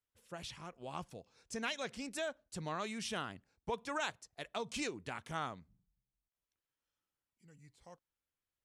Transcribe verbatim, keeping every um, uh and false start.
fresh hot waffle. Tonight, La Quinta, tomorrow you shine. Book direct at L Q dot com. You know, you talk